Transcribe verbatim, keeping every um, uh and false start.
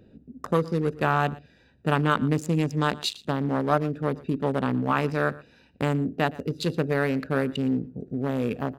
closely with God, that I'm not missing as much, that I'm more loving towards people, that I'm wiser. And that's, it's just a very encouraging way of